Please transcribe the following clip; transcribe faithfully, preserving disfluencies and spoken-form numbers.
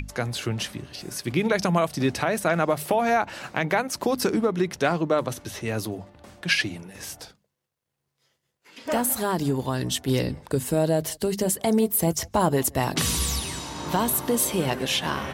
ganz schön schwierig ist. Wir gehen gleich nochmal auf die Details ein, aber vorher ein ganz kurzer Überblick darüber, was bisher so geschehen ist. Das Radiorollenspiel, gefördert durch das M I Z Babelsberg. Was bisher geschah.